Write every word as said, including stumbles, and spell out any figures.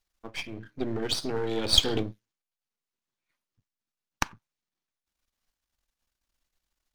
option, the mercenary assertive.